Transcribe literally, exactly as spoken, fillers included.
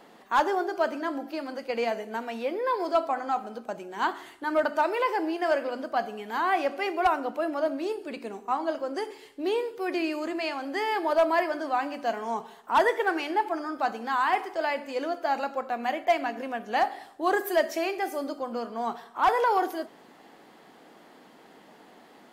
அது வந்து பாத்தீங்கன்னா முக்கியம் வந்து கிடையாது. நம்ம என்ன முத பண்ணணும் அப்படின்னு வந்து பாத்தீங்கன்னா, நம்மளோட தமிழக மீனவர்கள் வந்து பாத்தீங்கன்னா எப்பயும் போல அங்க போய் முத மீன் பிடிக்கணும். அவங்களுக்கு வந்து மீன்பிடி உரிமையை வந்து முத மாதிரி வந்து வாங்கி தரணும். அதுக்கு நம்ம என்ன பண்ணணும்னு பாத்தீங்கன்னா, ஆயிரத்தி தொள்ளாயிரத்தி எழுபத்தி ஆறுல போட்ட மெரிடைம் அக்ரிமெண்ட்ல ஒரு சில சேஞ்சஸ் வந்து கொண்டு வரணும். அதுல ஒரு சில